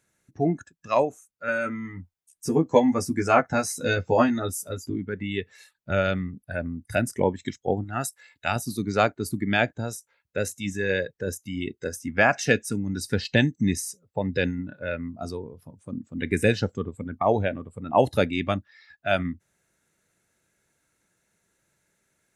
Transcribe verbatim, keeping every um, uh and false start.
Punkt drauf ähm, zurückkommen, was du gesagt hast äh, vorhin, als, als du über die ähm, ähm, Trends, glaube ich, gesprochen hast. Da hast du so gesagt, dass du gemerkt hast, dass diese, dass die, dass die Wertschätzung und das Verständnis von den, ähm, also von, von, von der Gesellschaft oder von den Bauherren oder von den Auftraggebern ähm,